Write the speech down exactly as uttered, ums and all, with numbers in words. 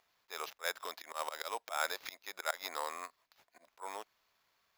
dello spread continuava a galoppare finché Draghi non